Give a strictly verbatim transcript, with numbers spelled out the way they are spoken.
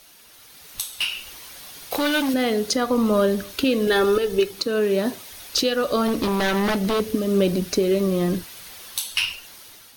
Colonel chako mol ki nam me Victoria ciro ony i nam madit me Mediterranean.